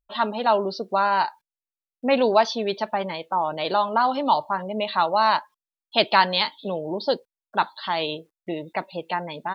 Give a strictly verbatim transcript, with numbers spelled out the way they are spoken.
ทำให้เรารู้สึกว่าไม่รู้ว่าชีวิตจะไปไหนต่อไหนลองเล่าให้หมอฟังได้ไหมคะว่าเหตุการณ์เนี้ยหนูรู้สึกกับใครหรือกับเหตุการณ์ไหนบ้าง